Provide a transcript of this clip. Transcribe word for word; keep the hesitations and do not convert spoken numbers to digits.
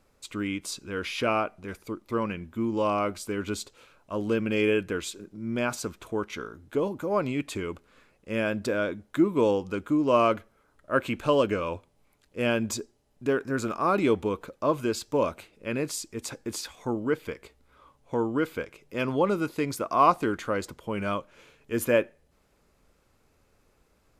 streets. They're shot. They're th- thrown in gulags. They're just eliminated. There's massive torture. Go go on YouTube and uh, Google the Gulag Archipelago, and there there's an audiobook of this book, and it's it's it's horrific, horrific. And one of the things the author tries to point out is that